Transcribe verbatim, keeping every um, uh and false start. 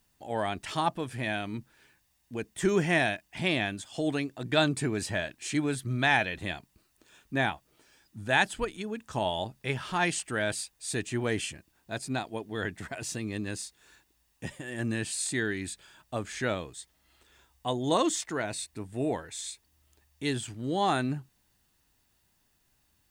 or on top of him with two ha- hands holding a gun to his head. She was mad at him. Now, that's what you would call a high-stress situation. That's not what we're addressing in this in this series of shows. A low-stress divorce is one